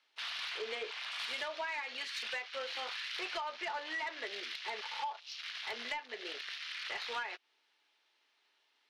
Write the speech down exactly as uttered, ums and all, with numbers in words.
In it, you know why I use tobacco sauce? They got a bit of lemon and hot and lemony. That's why.